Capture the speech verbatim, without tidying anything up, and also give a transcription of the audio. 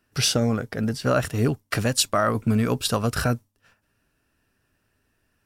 persoonlijk. En dit is wel echt heel kwetsbaar hoe ik me nu opstel. Wat gaat...